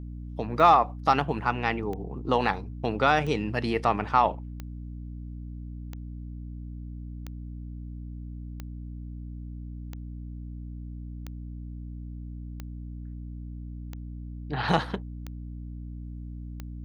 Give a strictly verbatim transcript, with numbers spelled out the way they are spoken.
ผมก็ตอนนั้นผมทำงานอยู่โรงหนังผมก็เห็นพอดีตอนมันเข้า